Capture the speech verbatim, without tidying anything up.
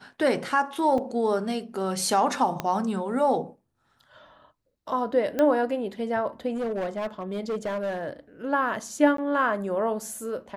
对，他做过那个小炒黄牛肉。哦，对，那我要给你推荐推荐我家旁边这家的辣香辣牛肉丝，它